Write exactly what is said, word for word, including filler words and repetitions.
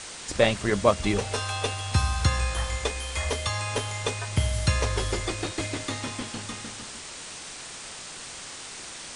bang for your buck deal.